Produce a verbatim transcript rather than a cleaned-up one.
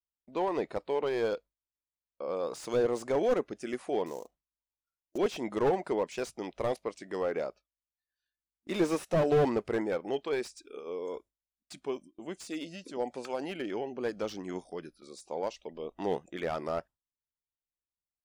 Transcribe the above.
Доны, которые э, свои разговоры по телефону очень громко в общественном транспорте говорят. Или за столом, например. Ну, то есть, э, типа, вы все идите, вам позвонили, и он, блядь, даже не выходит из-за стола, чтобы, ну, или она.